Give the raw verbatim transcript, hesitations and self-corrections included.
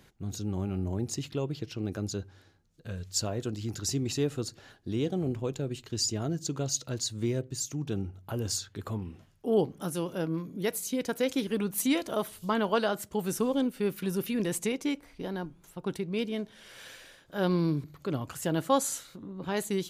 neunzehnhundertneunundneunzig, glaube ich, jetzt schon eine ganze äh, Zeit. Und ich interessiere mich sehr fürs Lehren. Und heute habe ich Christiane zu Gast. Als wer bist du denn alles gekommen? Oh, also ähm, jetzt hier tatsächlich reduziert auf meine Rolle als Professorin für Philosophie und Ästhetik an der Fakultät Medien. Ähm, genau, Christiane Voss heiße ich,